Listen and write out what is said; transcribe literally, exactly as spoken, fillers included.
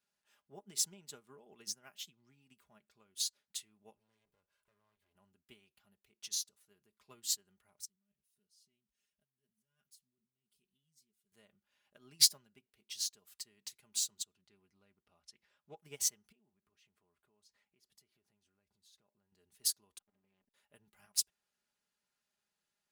What this means overall is they're actually really quite close to what Labour are arguing on the big kind of picture stuff. They're, they're closer than perhaps they might first seem, and that, that would make it easier for them, at least on the big picture stuff, to, to come to some sort of deal with the Labour Party. What the S N P will be pushing for, of course, is particular things relating to Scotland and fiscal autonomy and, and perhaps